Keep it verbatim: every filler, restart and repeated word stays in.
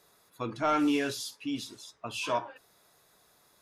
Fontana's pieces are short.